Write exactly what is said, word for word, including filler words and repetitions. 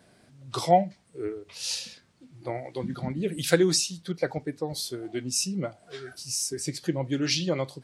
grand, euh, dans, dans du grand livre. Il fallait aussi toute la compétence de Nissim, euh, qui s'exprime en biologie, en anthropologie,